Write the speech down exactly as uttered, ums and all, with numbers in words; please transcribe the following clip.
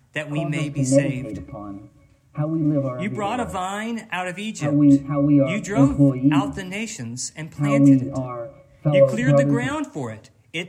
that we may be saved. Upon how we live our you brought lives. A vine out of Egypt. How we, how we are you drove employees. Out the nations and planted it. You cleared the ground for it. It